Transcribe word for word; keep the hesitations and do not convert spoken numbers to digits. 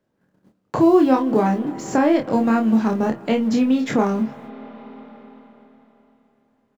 Koh Yong Guan Syed Omar Mohamed and Jimmy Chua